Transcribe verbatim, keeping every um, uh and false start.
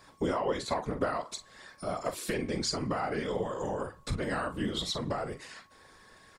We're always talking about uh, offending somebody or, or putting our views on somebody.